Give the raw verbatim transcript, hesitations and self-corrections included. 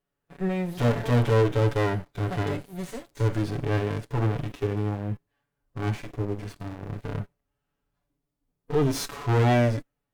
Move. Don't, don't go, don't go, don't go. Like visit? Go visit, yeah, yeah. It's probably not your kid anyway. I should probably just want to go. Oh, this is crazy.